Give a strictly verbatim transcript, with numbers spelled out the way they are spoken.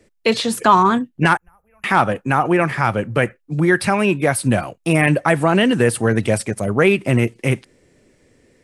It's just gone? Not have it. Not we don't have it, but we are telling a guest no. And I've run into this where the guest gets irate and it it